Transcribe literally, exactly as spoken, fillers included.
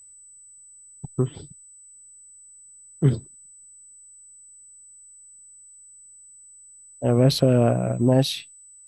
يا باشا، ماشي.